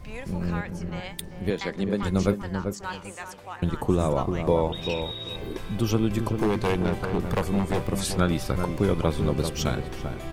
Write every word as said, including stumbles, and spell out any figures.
Wiesz, jak nie będzie nowego, nowego będzie kulała, bo, bo dużo ludzi kupuje to jednak, mówię o profesjonalistach, kupuje od razu nowy sprzęt.